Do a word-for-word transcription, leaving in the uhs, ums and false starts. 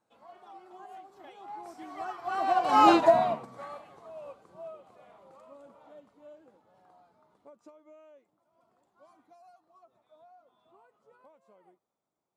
Toby!